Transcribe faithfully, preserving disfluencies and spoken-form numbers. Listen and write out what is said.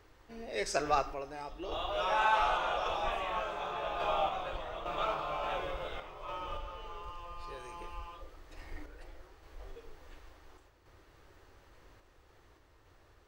एक सलवात पढ़ दें आप लोग।